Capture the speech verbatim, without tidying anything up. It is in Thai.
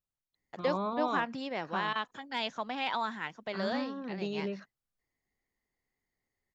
อ๋อด้วยด้วยความที่แบบค่ะว่าข้างในเขาไม่ให้เอาอาหารเข้าไปอ่าเลยอะไรดีเงี้ยเลยค่ะ